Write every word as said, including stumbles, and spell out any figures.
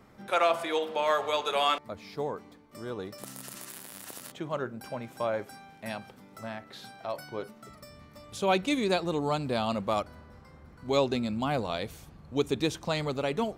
Cut off the old bar, weld it on. A short, really. two hundred twenty-five amp max output. So I give you that little rundown about welding in my life with the disclaimer that I don't